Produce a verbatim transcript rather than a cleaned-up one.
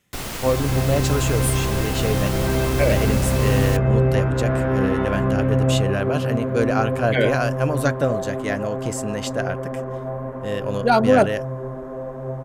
Foil'u bulmaya çalışıyoruz şimdi şeyde. Evet. Elimiz e, Umut da yapacak. E, Levent abi de bir şeyler var. Hani böyle arka arkaya evet. Ama uzaktan olacak yani o kesinleşti artık. E, onu ya bir Murat, araya...